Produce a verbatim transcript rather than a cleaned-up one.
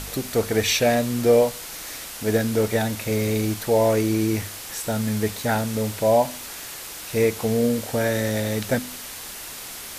tutto crescendo, vedendo che anche i tuoi stanno invecchiando un po', che comunque il tempo